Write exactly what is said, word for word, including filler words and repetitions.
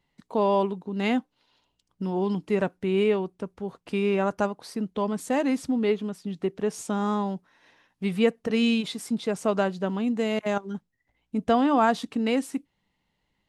psicólogo, né? No, no terapeuta, porque ela estava com sintomas seríssimos mesmo, assim, de depressão, vivia triste, sentia saudade da mãe dela. Então, eu acho que nesse